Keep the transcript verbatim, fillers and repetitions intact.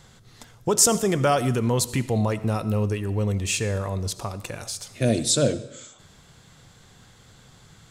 What's something about you that most people might not know that you're willing to share on this podcast? Okay, so